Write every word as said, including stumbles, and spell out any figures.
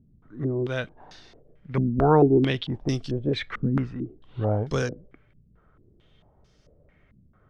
you know, that the world will make you think you're just crazy. Right. But